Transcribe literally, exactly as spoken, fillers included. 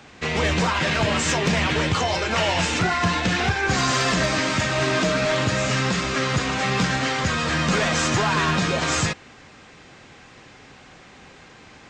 We're riding on, so now we're calling off. Let's ride, yes.